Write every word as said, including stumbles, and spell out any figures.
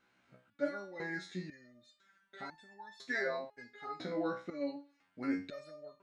Better ways to use content-aware scale and content-aware fill when it doesn't work